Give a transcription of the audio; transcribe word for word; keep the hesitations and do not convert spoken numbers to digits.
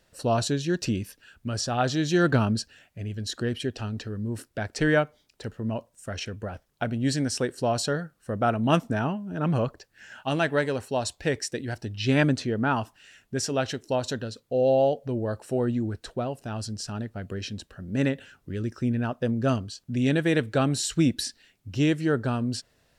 flosses your teeth, massages your gums, and even scrapes your tongue to remove bacteria to promote fresher breath. I've been using the Slate flosser for about a month now, and I'm hooked. Unlike regular floss picks that you have to jam into your mouth, this electric flosser does all the work for you with twelve thousand sonic vibrations per minute, really cleaning out them gums. The innovative gum sweeps give your gums